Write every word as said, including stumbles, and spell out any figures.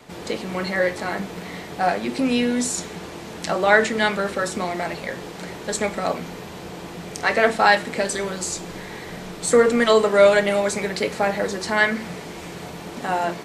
taking one hair at a time. Uh, you can use a larger number for a smaller amount of hair. That's no problem. I got a five because it was sort of the middle of the road. I knew I wasn't going to take five hairs at a time. Uh,